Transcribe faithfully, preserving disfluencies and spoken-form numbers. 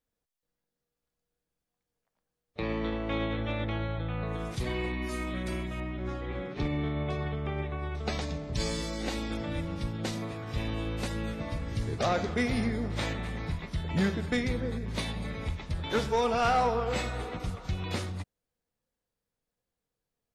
If I could be you, you could be me, just for an hour.